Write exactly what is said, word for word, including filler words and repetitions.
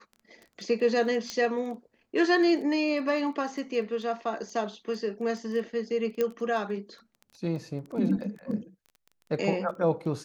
Por isso é que eu já nem se chamo. Eu já nem, nem é bem um passatempo, eu já fa... sabes, depois começas a fazer aquilo por hábito. Sim, sim, pois é. É, é, é. é o que eu